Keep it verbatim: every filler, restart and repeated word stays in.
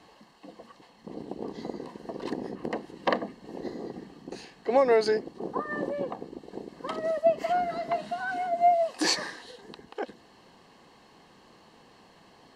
Come on, Rosie. Come on, Rosie. Come on, Rosie. Come on, Rosie. Come on, Rosie.